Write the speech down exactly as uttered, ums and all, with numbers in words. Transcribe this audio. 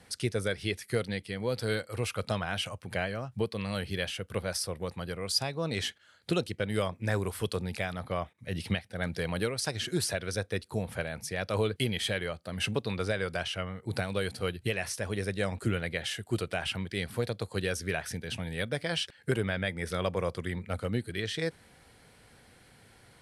Ez kétezer-hét környékén volt, Roska Tamás apukája, Botona nagyon híres professzor volt Magyarországon, és tulajdonképpen ő a neurofotonikának a egyik megteremtője Magyarország, és ő szervezett egy konferenciát, ahol én is előadtam, és a Botond az előadásom után odajött, hogy jelezte, hogy ez egy olyan különleges kutatás, amit én folytatok, hogy ez világszinten is nagyon érdekes. Örömmel megnézze a laboratóriumnak a működését.